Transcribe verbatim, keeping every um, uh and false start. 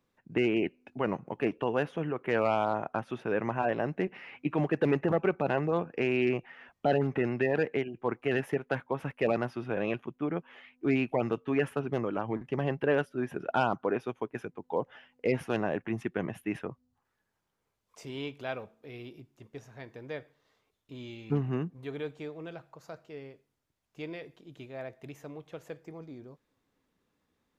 de, bueno, ok, todo eso es lo que va a suceder más adelante y como que también te va preparando eh, para entender el porqué de ciertas cosas que van a suceder en el futuro y cuando tú ya estás viendo las últimas entregas, tú dices, ah, por eso fue que se tocó eso en la del Príncipe Mestizo. Sí, claro, eh, y te empiezas a entender. Y Ujú, yo creo que una de las cosas que tiene y que caracteriza mucho al séptimo libro